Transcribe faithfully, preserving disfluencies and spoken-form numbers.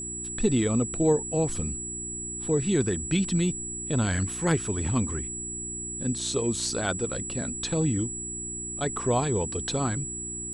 Pity on a poor orphan, for here they beat me, and I am frightfully hungry, and so sad that I can't tell you. I cry all the time.